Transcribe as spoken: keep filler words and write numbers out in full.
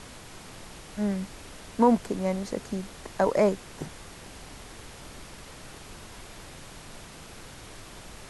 مم. ممكن يعني، مش اكيد، اوقات.